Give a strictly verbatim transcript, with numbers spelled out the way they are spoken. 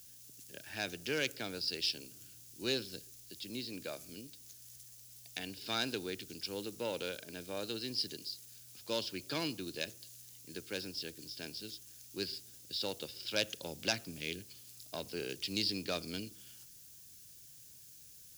have a direct conversation with the Tunisian government and find a way to control the border and avoid those incidents. Of course, we can't do that in the present circumstances with a sort of threat or blackmail of the Tunisian government.